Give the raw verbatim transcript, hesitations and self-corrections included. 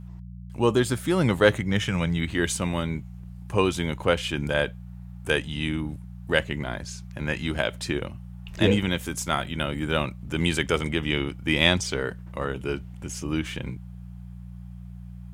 Well, there's a feeling of recognition when you hear someone posing a question that that you recognize and that you have too. And yeah. even if it's not, you know, you don't, the music doesn't give you the answer or the, the solution,